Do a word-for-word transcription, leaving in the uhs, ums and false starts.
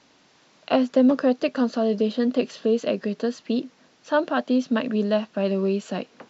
as democratic consolidation takes place at greater speed some parties might be left by the wayside